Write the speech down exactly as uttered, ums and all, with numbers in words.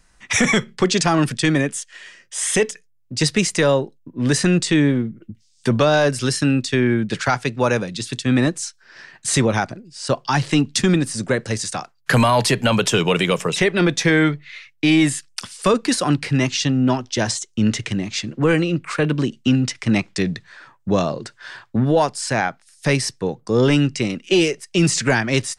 Put your timer on for two minutes. Sit, just be still. Listen to the birds, listen to the traffic, whatever, just for two minutes. See what happens. So I think two minutes is a great place to start. Kamal, tip number two. What have you got for us? Tip number two is focus on connection, not just interconnection. We're an incredibly interconnected world. WhatsApp, Facebook, LinkedIn, it's Instagram, it's